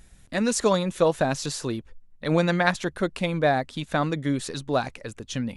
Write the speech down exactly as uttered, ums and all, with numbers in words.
And the scullion fell fast asleep, and when the master cook came back, he found the goose as black as the chimney.